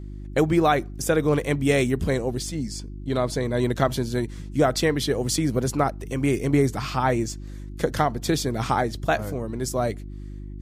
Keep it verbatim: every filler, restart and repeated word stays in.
It would be like, instead of going to N B A, you're playing overseas. You know what I'm saying? Now you're in the competition, you got a championship overseas, but it's not the N B A. N B A is the highest c- competition, the highest platform. Right. And it's like,